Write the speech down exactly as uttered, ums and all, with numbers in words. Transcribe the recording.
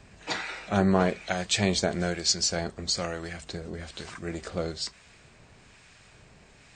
I might uh, change that notice and say, I'm sorry, we have to we have to really close.